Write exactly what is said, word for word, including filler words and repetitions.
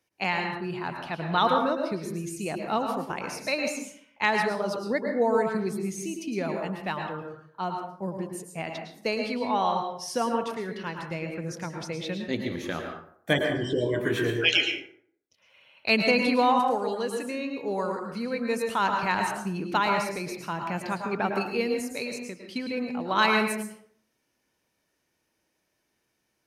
And we have Kevin Loudermilk, who is the C F O for Biospace, as well as Rick Ward, who is the C T O and founder of Orbit's Edge. Thank you all so much for your time today and for this conversation. Thank you, Michelle. Thank you, Michelle. We appreciate it. Thank you. And thank you all for listening or viewing this podcast, the Biospace podcast, talking about the In Space Computing Alliance.